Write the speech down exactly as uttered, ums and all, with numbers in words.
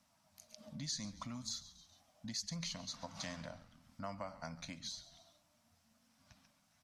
This includes distinctions of gender, number and case.